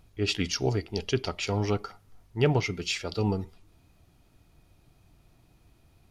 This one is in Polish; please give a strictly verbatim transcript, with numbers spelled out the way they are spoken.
Jeśli człowiek nie czyta książek, nie może być świadomym